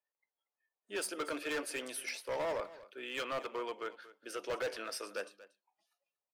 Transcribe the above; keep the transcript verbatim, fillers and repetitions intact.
Если бы конференции не существовало, то ее надо было бы безотлагательно создать.